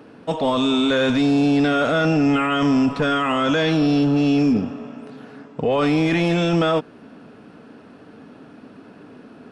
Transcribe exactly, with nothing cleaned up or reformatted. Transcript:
الذين أنعمت عليهم غير المغضوب